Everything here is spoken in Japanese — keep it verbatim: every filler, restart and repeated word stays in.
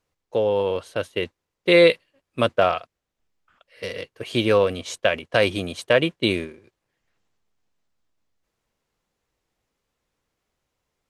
こうさせて、また、えっと、肥料にしたり、堆肥にしたりっていう。